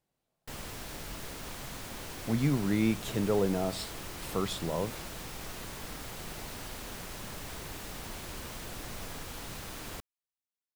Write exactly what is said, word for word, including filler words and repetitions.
Will you rekindle in us first love?